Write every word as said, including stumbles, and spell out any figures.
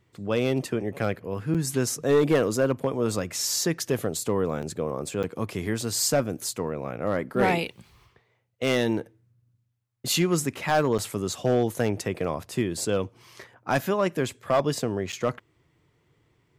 way into it and you're kind of like, well, who's this? And again, it was at a point where there's like six different storylines going on. So you're like, okay, here's a seventh storyline. All right, great. Right. And she was the catalyst for this whole thing taking off too. So I feel like there's probably some restructuring